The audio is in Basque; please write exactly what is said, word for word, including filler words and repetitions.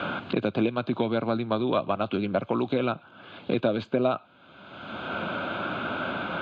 eta telematikoa behar baldin badua banatu egin beharko lukeela, eta bestela